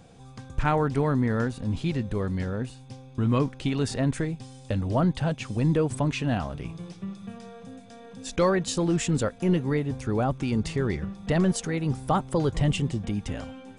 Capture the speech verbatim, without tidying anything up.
power door mirrors and heated door mirrors, remote keyless entry, and one-touch window functionality. Storage solutions are integrated throughout the interior, demonstrating thoughtful attention to detail.